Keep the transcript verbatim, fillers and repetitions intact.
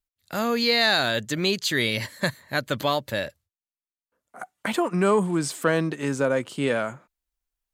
Oh, yeah, Dimitri, at the ball pit. I don't know who his friend is at IKEA.